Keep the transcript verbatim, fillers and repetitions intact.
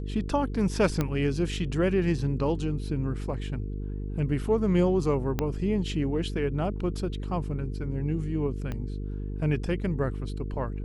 She talked incessantly as if she dreaded his indulgence in reflection, and before the meal was over, both he and she wished they had not put such confidence in their new view of things, and had taken breakfast apart.